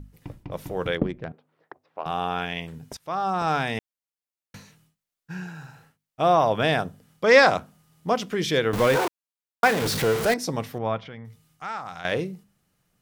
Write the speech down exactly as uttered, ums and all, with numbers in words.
a four-day weekend. It's fine. It's fine. Oh, man. But yeah, much appreciated, everybody. My name is Kurt. Thanks so much for watching. I